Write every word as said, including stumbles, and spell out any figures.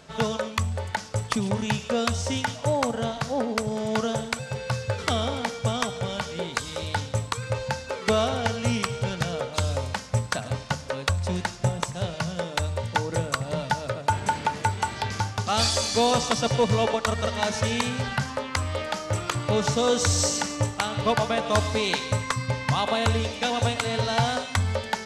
Don curiga sing ora-ora apa maneh balik kenal tak pecut pasang orang. Kanggo sesepuh Loboner terkasih khusus kanggo pemain topi Mama Lingga, Mama Lela